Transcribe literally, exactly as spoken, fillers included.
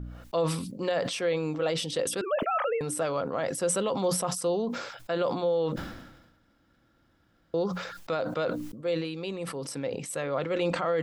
of nurturing relationships with and so on, right? So it's a lot more subtle, a lot more, but but really meaningful to me. So I'd really encourage